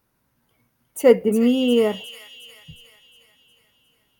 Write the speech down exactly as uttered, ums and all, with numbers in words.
تدمير.